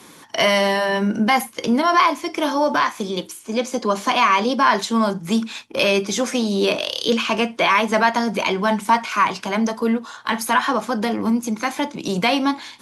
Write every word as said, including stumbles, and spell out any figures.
آم، بس انما بقى الفكرة هو بقى في اللبس اللبس توفقي عليه بقى الشنط دي. آه، تشوفي ايه الحاجات عايزة بقى تاخدي الوان فاتحة الكلام ده كله. انا بصراحة بفضل وانتي مسافرة تبقي دايما